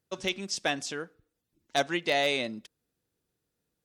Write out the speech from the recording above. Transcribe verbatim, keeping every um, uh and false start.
taking Spencer every day and